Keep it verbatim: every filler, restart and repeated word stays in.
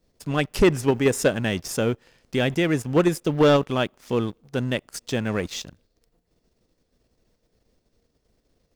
my kids will be a certain age. So the idea is, what is the world like for the next generation?